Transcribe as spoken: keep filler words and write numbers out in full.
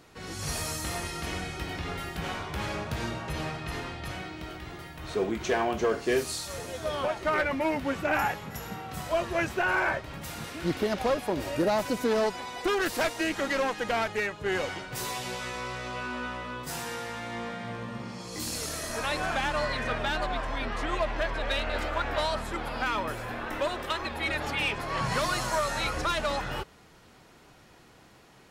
So we challenge our kids. What kind of move was that? What was that? You can't play for me. Get off the field. Do the technique or get off the goddamn field. Tonight's battle is a battle between two of Pennsylvania's football superpowers. Both undefeated teams going for a league title.